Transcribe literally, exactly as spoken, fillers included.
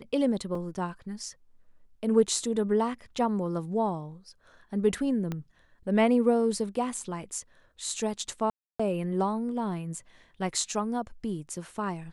illimitable darkness, in which stood a black jumble of walls, and between them the many rows of gaslights stretched far away in long lines like strung-up beads of fire.